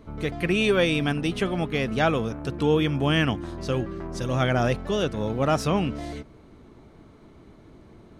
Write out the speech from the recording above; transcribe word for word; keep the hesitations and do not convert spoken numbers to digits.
que escribe y me han dicho como que diálogo, esto estuvo bien bueno. So, se los agradezco de todo corazón.